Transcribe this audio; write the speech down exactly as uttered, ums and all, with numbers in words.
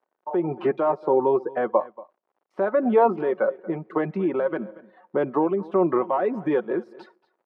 guitar solos ever. Seven years later, in twenty eleven, when Rolling Stone revised their list,